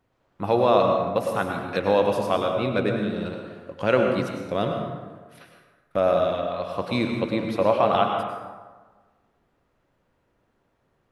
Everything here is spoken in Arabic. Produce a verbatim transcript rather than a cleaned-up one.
ما هو باصص على النيل، اللي هو باصص على النيل ما بين القاهره والجيزه، تمام. فخطير خطير بصراحه، انا قعدت.